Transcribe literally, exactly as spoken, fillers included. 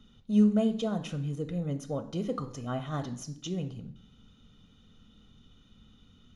You may judge from his appearance what difficulty I had in subduing him.